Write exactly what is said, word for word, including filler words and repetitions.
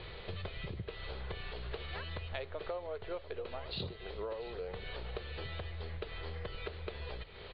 Hey, kan komen wat je wil doen, maar. Stop met rolling.